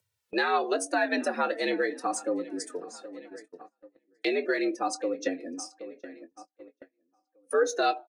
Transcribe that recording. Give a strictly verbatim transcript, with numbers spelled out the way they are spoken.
Now, let's dive into how to integrate Tosca with these tools. Integrating Tosca with Jenkins. First up,